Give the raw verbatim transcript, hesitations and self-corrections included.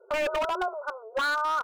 เออรู้แล้วมันมีคำว่า